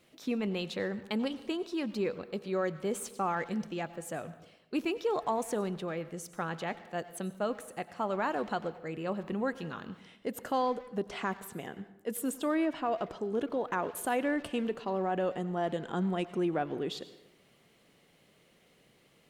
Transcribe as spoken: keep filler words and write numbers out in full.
human nature, and we think you do if you're this far into the episode. We think you'll also enjoy this project that some folks at Colorado Public Radio have been working on. It's called The Taxman. It's the story of how a political outsider came to Colorado and led an unlikely revolution.